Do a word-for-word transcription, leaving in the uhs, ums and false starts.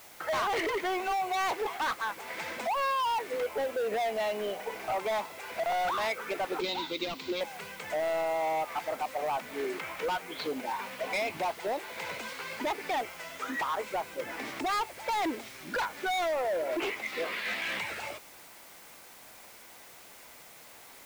Bingung kan? Bisa nyanyi. Oke, okay. uh, next kita bikin video klip cover-cover uh, lagu lagu Sunda. Oke, okay, gaskan, gaskan, tarik gaskan, gaskan, gaskan.